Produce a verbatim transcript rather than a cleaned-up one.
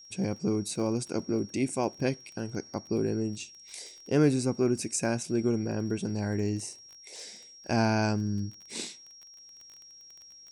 try upload. So I'll list upload default pic and click upload image. Image is uploaded successfully. Go to members and there it is. Um,